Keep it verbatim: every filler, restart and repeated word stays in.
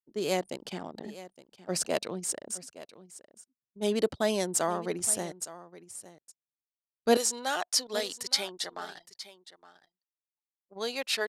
The advent calendar. The advent calendar. Or schedule, he says. Or schedule, he says. Maybe the plans are Maybe already the plans set. Are already set. But it's not too late to change your mind. To change your mind. Will your church